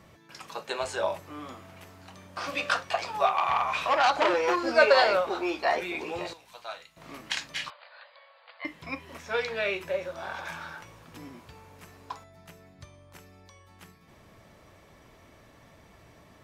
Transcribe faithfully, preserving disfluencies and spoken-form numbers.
買ってますよ。うん。首硬いわ。ほらこれ首硬いの。首痛い。首ものすごく硬い。それが痛いわ。